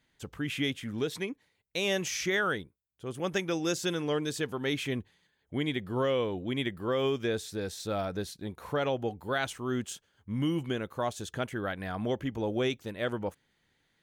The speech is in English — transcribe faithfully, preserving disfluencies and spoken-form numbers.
Let's appreciate you listening and sharing. So it's one thing to listen and learn this information. We need to grow. We need to grow this this uh, this incredible grassroots movement across this country right now. More people awake than ever before.